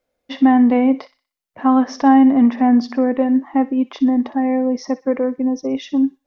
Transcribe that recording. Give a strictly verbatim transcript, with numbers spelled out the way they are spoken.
Mandate, Palestine and Transjordan have each an entirely separate organization.